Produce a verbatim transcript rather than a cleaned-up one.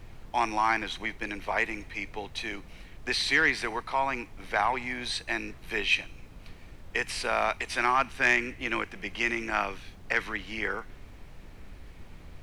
online as we've been inviting people to this series that we're calling Values and Vision. It's uh, it's an odd thing, you know, at the beginning of every year.